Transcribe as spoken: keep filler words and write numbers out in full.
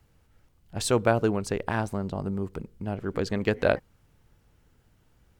I so badly want to say Aslan's on the move, but not everybody's going to get that.